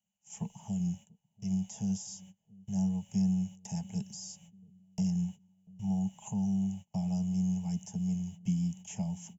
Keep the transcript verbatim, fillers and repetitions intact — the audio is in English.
frog hunt, winters, neurobion tablets, and moclobalamin vitamin B twelve